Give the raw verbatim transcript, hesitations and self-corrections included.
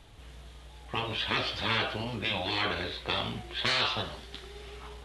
From Shasthatum the word has come, Shasanam.